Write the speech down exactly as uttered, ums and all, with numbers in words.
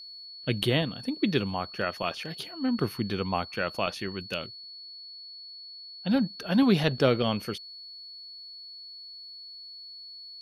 Again, I think we did a mock draft last year. I can't remember if we did a mock draft last year with Doug. I know I know we had Doug on for